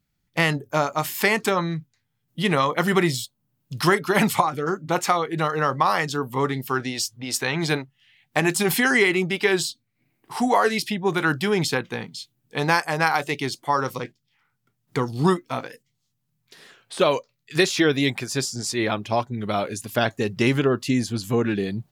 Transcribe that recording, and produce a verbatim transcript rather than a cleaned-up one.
And uh, a phantom, you know, everybody's great-grandfather, that's how in our in our minds are voting for these these things. And and it's infuriating because who are these people that are doing said things? And that and that I think is part of like the root of it. So this year, the inconsistency I'm talking about is the fact that David Ortiz was voted in